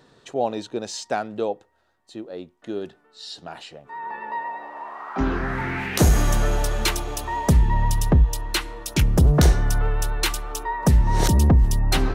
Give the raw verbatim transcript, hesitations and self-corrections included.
Which one is going to stand up to a good smashing?